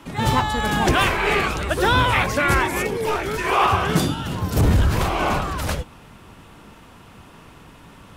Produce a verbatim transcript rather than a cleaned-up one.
We captured a point. Attack!